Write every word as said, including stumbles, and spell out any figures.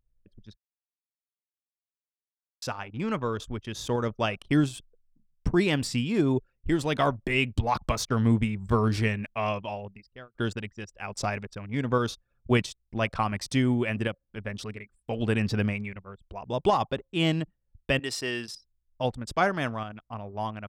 which is side universe, which is sort of like, here's pre-M C U, here's like our big blockbuster movie version of all of these characters that exist outside of its own universe, which, like comics do, ended up eventually getting folded into the main universe, blah, blah, blah. But in Bendis's Ultimate Spider-Man run, on a long enough